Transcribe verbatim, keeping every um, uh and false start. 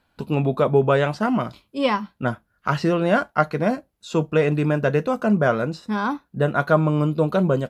untuk membuka boba yang sama. Iya. Nah, hasilnya akhirnya supply and demand tadi itu akan balance, huh? dan akan menguntungkan banyak